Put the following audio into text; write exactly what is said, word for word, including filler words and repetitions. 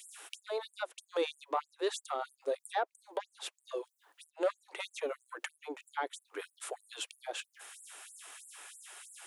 Plain enough to me by this time that Captain Buzzsprout had no intention of returning to Jacksonville for his passenger.